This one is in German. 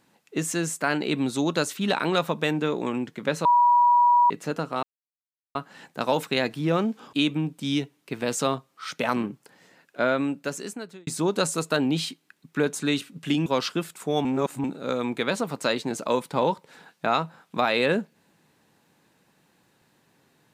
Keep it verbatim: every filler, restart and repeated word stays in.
ist es dann eben so, dass viele Anglerverbände und Gewässer et cetera darauf reagieren, eben die Gewässer sperren. Ähm, das ist natürlich so, dass das dann nicht plötzlich blinkender Schriftform auf dem ähm, Gewässerverzeichnis auftaucht, ja, weil